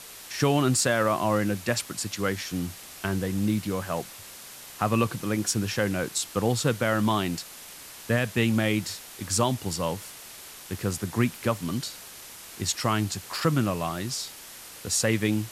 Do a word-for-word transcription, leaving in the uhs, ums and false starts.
Sean and Sarah are in a desperate situation and they need your help. Have a look at the links in the show notes, but also bear in mind, they're being made examples of because the Greek government is trying to criminalize the saving